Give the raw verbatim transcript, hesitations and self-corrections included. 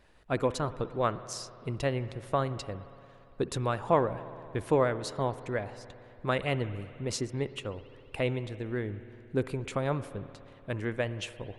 I got up at once, intending to find him, but to my horror, before I was half dressed, my enemy, Missus Mitchell, came into the room, looking triumphant and revengeful.